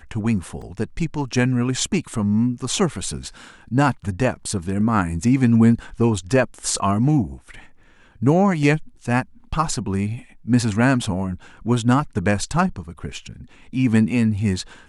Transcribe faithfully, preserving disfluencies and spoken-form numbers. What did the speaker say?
to Wingfold that people generally speak from the surfaces, not the depths of their minds, even when those depths are moved. Nor yet that possibly Missus Ramshorn was not the best type of a Christian, even in his